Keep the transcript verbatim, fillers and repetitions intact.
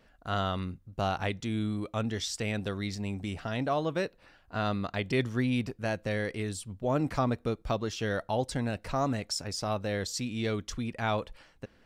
um, but I do understand the reasoning behind all of it. Um, I did read that there is one comic book publisher, Alterna Comics. I saw their C E O tweet out that